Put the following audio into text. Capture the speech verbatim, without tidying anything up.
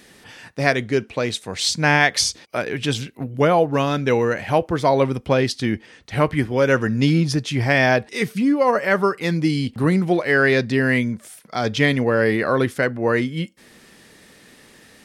They had a good place for snacks. Uh, it was just well run. There were helpers all over the place to, to help you with whatever needs that you had. If you are ever in the Greenville area during uh, January, early February, you,